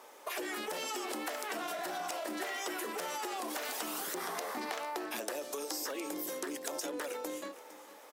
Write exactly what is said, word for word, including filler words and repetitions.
هلا بالصيف والكم سمر